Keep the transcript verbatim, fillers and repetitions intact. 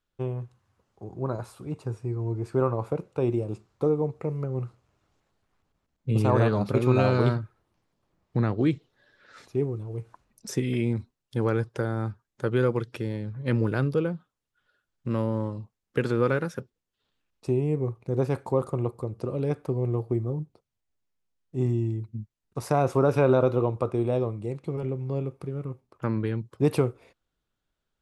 Eh, una Switch así, como que si hubiera una oferta iría al toque a comprarme una. O Y sea, una, de una comprar Switch, una Wii. la, una Wii. Sí, pues, una Wii. Sí, igual está, está piola porque emulándola no pierde toda la gracia. Sí, pues, la gracia es jugar con los controles, esto, con los Wiimote. Y, o sea, su gracia es la retrocompatibilidad con GameCube en los modelos primeros. También. Po. De hecho,